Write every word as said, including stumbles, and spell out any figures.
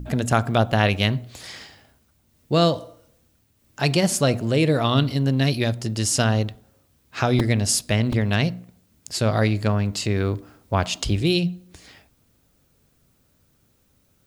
I'm going to talk about that again. Well, I guess like later on in the night, you have to decide how you're going to spend your night. So are you going to watch T V?